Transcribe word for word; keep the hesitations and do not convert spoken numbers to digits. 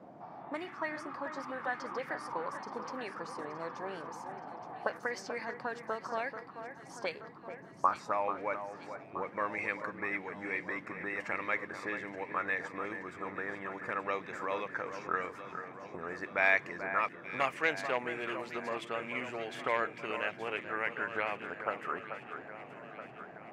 Many players and coaches moved on to different schools to continue pursuing their dreams. But first-year head coach Bo Clark stayed. I saw what what Birmingham could be, what U A B could be. I was trying to make a decision what my next move was going to be. And, you know, we kind of rode this roller coaster of, you know, is it back, is it not? My friends tell me that it was the most unusual start to an athletic director job in the country.